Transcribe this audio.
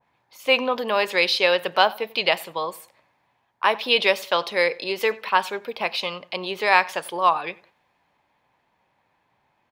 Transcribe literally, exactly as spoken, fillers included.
signal-to-noise ratio is above fifty decibels, I P address filter, user password protection, and user access log.